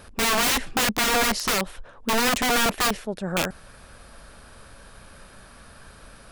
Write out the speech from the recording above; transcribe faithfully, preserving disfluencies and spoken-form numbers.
My wife, my brother, myself, we want to remain faithful to her.